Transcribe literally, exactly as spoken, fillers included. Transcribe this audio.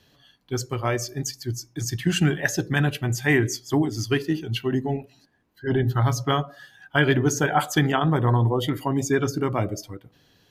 des Bereichs Institu- Institutional Asset Management Sales. So ist es richtig, Entschuldigung für den Verhaspler. Heiri, du bist seit achtzehn Jahren bei Donner und Reuschel. Ich freue mich sehr, dass du dabei bist heute.